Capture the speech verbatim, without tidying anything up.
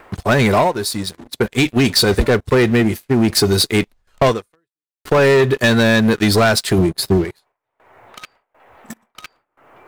playing it all this season. It's been eight weeks. I think I've played maybe three weeks of this eight. Oh, the first played, and then these last two weeks, three weeks.